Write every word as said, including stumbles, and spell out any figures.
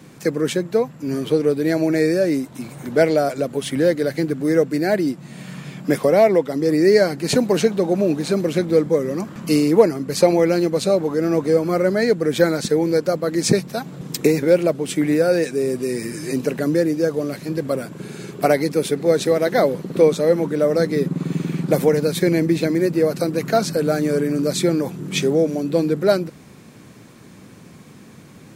Este proyecto nosotros teníamos una idea y, y ver la, la posibilidad de que la gente pudiera opinar y mejorarlo, cambiar ideas, que sea un proyecto común, que sea un proyecto del pueblo, ¿no? Y bueno, empezamos el año pasado porque no nos quedó más remedio, pero ya en la segunda etapa, que es esta, es ver la posibilidad de, de, de intercambiar ideas con la gente para, para que esto se pueda llevar a cabo. Todos sabemos que la verdad que la forestación en Villa Minetti es bastante escasa, el año de la inundación nos llevó un montón de plantas.